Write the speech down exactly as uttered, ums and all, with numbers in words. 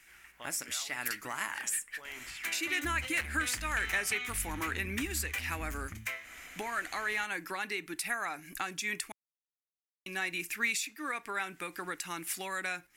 That's some shattered glass. She did not get her start as a performer in music, however. Born Ariana Grande Butera on June twentieth, nineteen ninety-three, she grew up around Boca Raton, Florida.